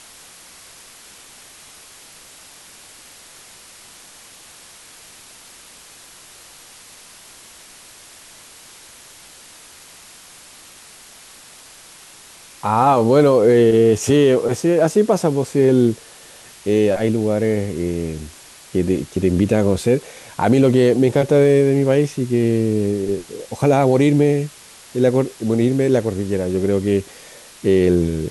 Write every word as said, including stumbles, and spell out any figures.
Ah, bueno, eh, sí, sí, así pasa, pues sí, el, eh, hay lugares eh, que te, que te invitan a conocer. A mí lo que me encanta de, de mi país y que ojalá morirme en la, cor- morirme en la cordillera. Yo creo que el,